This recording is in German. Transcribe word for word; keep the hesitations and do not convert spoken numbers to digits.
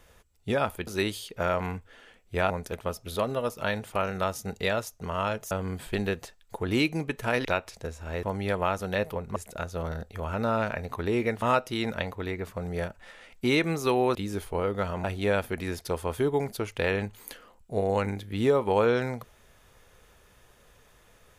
Ja, für sich ähm, ja, uns etwas Besonderes einfallen lassen. Erstmals ähm, findet Kollegenbeteiligung statt. Das heißt, von mir war so nett und ist also Johanna, eine Kollegin, Martin, ein Kollege von mir ebenso. Diese Folge haben wir hier für dieses zur Verfügung zu stellen und wir wollen